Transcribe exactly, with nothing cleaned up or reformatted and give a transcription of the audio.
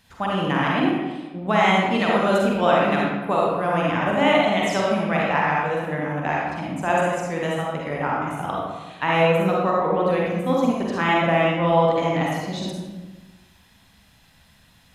twenty-nine, when, you know, when most people are, you know, quote, growing out of it, and it still came right back after the third round of Accutane. So I was like, screw this, I'll figure it out myself. I was in the corporate world doing consulting at the time, but I enrolled in esthetician's